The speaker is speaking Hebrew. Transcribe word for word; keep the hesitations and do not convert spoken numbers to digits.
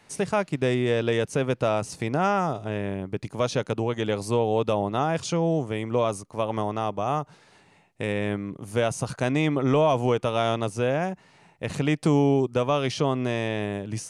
סליחה, כדי לייצב את הספינה, בתקווה שהכדורגל יחזור עוד העונה איכשהו, ואם לא, אז כבר מהעונה הבאה. והשחקנים לא אהבו את הרעיון הזה, החליטו דבר ראשון